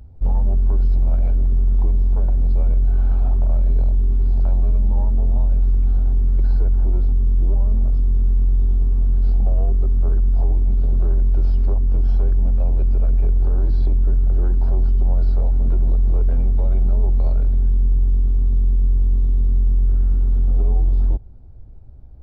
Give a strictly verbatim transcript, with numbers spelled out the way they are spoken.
normal person. I had good friends. I I, uh, I live a normal life, except for this one small but very potent and very destructive segment of it that I kept very secret, very close to myself, and didn't let, let anybody know about it. Those who